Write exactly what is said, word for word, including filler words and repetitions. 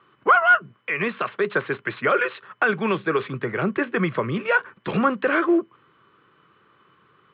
En estas fechas especiales, algunos de los integrantes de mi familia toman trago.